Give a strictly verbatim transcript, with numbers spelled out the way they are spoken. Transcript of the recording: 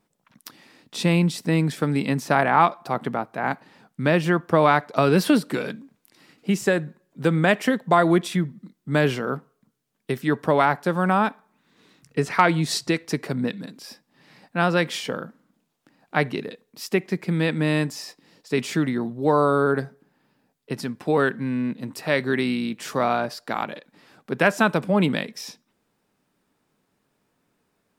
Change things from the inside out. Talked about that. Measure proact. Oh, this was good. He said the metric by which you measure if you're proactive or not is how you stick to commitments. And I was like, sure, I get it. Stick to commitments, stay true to your word. It's important. Integrity, trust, got it. But that's not the point he makes.